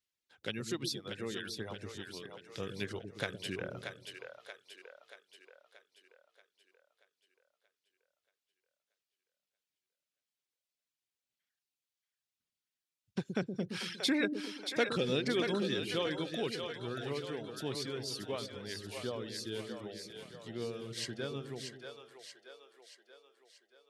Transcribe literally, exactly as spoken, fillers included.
感觉睡不醒的时候也是非常不舒服的那种感觉，感觉，感觉。就是它可能这个东西也需要一个过程，比如说这种作息的习惯，可能也是需要一些这种一个时间的这种。